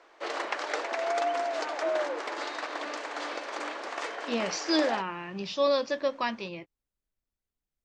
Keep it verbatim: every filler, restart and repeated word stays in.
也是啊，你说的这个观点也